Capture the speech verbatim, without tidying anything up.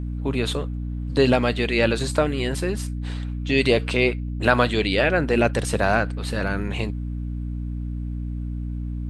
curioso, de la mayoría de los estadounidenses, yo diría que la mayoría eran de la tercera edad, o sea, eran gente